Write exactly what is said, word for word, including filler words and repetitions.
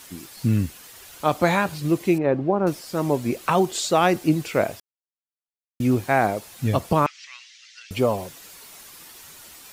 piece. Mm. Uh, perhaps looking at what are some of the outside interests you have yeah. apart from the job.